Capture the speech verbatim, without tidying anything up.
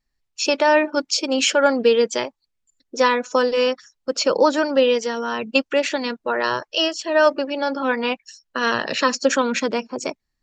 সেটার হচ্ছে নিঃসরণ বেড়ে যায়, যার ফলে হচ্ছে ওজন বেড়ে যাওয়া, ডিপ্রেশনে পড়া, এছাড়াও বিভিন্ন ধরনের আহ স্বাস্থ্য সমস্যা দেখা যায়।